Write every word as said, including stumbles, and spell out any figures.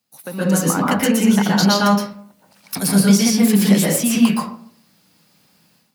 Wenn man das Marketing sich anschaut, so ein bisschen für mich als Zielgruppe